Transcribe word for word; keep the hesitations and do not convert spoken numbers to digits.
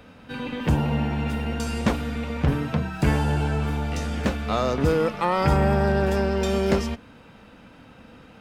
Other eyes